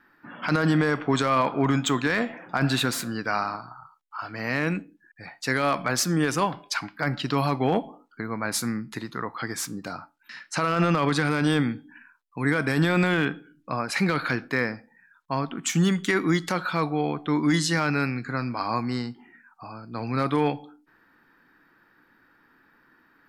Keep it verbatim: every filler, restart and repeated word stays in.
하나님의 보좌 오른쪽에 앉으셨습니다. 아멘. 네, 제가 말씀 위해서 잠깐 기도하고 그리고 말씀드리도록 하겠습니다. 사랑하는 아버지 하나님, 우리가 내년을 어, 생각할 때 어, 또 주님께 의탁하고 또 의지하는 그런 마음이 어, 너무나도